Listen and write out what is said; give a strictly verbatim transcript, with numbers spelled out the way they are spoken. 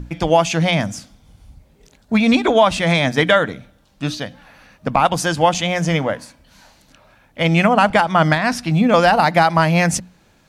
to wash your hands. Well, you need to wash your hands. They're dirty. Just saying. The Bible says wash your hands anyways. And you know what? I've got my mask, and you know that. I got my hands.